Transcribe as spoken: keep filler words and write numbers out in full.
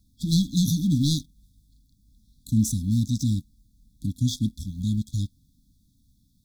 แล้วแล้วเขาก็บอกว่าคุณสามารถที่จะไปช่วยชีวิตผมได้ไหมครับ